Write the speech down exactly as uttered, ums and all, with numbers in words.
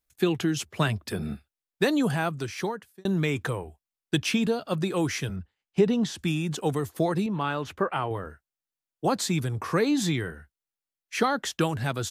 filters plankton. Then you have the short-fin mako, the cheetah of the ocean, hitting speeds over forty miles per hour. What's even crazier? Sharks don't have a